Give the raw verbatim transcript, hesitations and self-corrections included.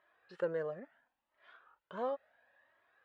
The Miller? Oh,